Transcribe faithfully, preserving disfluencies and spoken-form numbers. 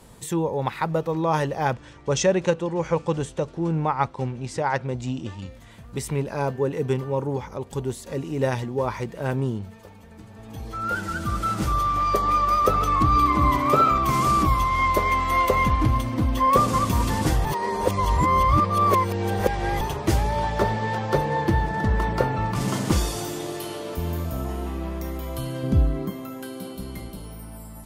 يسوع ومحبة الله الآب وشركة الروح القدس تكون معكم لساعة مجيئه. باسم الآب والابن والروح القدس الإله الواحد، آمين.